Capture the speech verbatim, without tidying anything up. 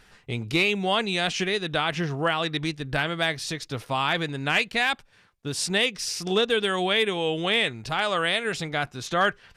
In game one yesterday, the Dodgers rallied to beat the Diamondbacks six to five. In the nightcap, the Snakes slither their way to a win. Tyler Anderson got the start.